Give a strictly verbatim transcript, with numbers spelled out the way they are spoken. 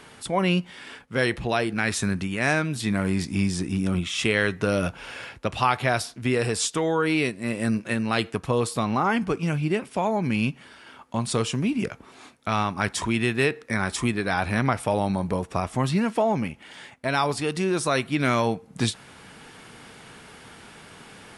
twenty, very polite, nice in the D Ms. You know, he's he's you know he shared the the podcast via his story and and, and liked the post online, but you know he didn't follow me on social media. Um, I tweeted it and I tweeted at him. I follow him on both platforms. He didn't follow me, and I was gonna do this like you know this.